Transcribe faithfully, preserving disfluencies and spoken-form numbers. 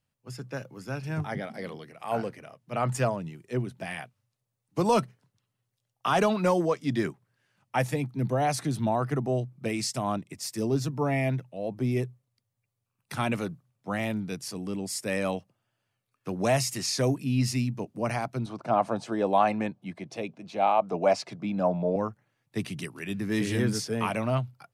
Was it that? Was that him? I got. I got to look it up. I'll I, look it up. But I'm telling you, it was bad. But look, I don't know what you do. I think Nebraska's marketable based on it still is a brand, albeit kind of a brand that's a little stale. The West is so easy, but what happens with conference realignment? You could take the job. The West could be no more. They could get rid of divisions. I don't know.